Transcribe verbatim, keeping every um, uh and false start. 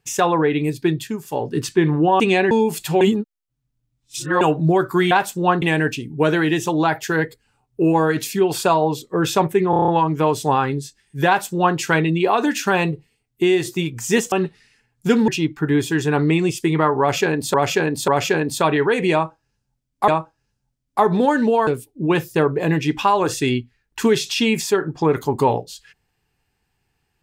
accelerating has been twofold. It's been one energy move toward you know, more green. That's one energy, whether it is electric or it's fuel cells or something along those lines. That's one trend. And the other trend is the existing the energy producers, and I'm mainly speaking about Russia and Russia and Russia and Saudi Arabia, are, are more and more with their energy policy to achieve certain political goals.